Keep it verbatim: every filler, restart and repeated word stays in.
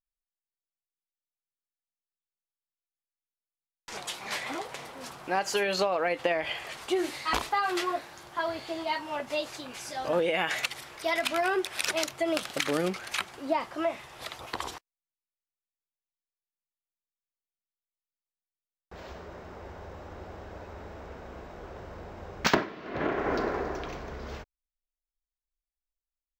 That's the result right there. Dude, I found more how we can get more baking soda. Oh yeah. Get a broom, Anthony. A broom? Yeah, come here.